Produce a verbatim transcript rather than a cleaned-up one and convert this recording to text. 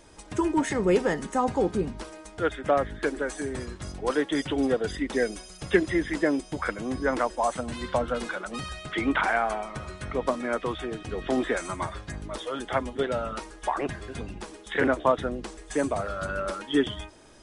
中顾氏维稳遭诟病。二十大现在是国内最重要的事件，政治事件不可能让它发生，一发生可能平台啊各方面啊都是有风险的嘛，所以他们为了防止这种现象发生，先把粤语